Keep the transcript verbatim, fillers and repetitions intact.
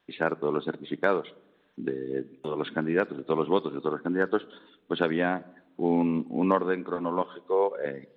revisar todos los certificados de todos los candidatos, de todos los votos de todos los candidatos, pues había un, un orden cronológico eh,